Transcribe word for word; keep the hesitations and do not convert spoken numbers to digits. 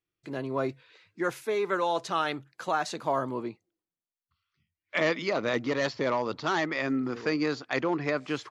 in any way, your favorite all-time classic horror movie? And yeah, I get asked that all the time. And the thing is, I don't have just